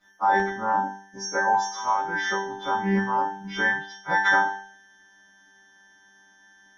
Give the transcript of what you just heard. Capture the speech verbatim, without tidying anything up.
Eigner ist der australische Unternehmer James Packer.